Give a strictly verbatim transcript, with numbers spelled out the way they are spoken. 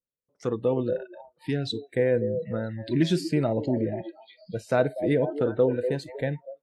اكتر دولة فيها سكان، ما, ما تقوليش الصين على طول يعني، بس عارف ايه اكتر دولة فيها سكان؟